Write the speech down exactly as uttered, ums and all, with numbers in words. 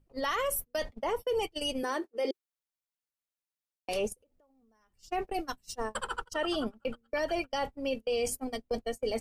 Last but definitely not the guys, itong Mac. Syempre Mac siya. Charing. My brother got me this nung nagpunta sila